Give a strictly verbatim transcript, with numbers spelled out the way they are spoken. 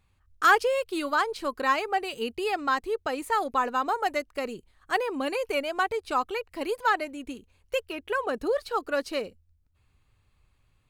આજે એક યુવાન છોકરાએ મને એટીએમમાંથી પૈસા ઉપાડવામાં મદદ કરી અને મને તેને માટે ચોકલેટ ખરીદવાને દીધી. તે કેટલો મધુર છોકરો છે.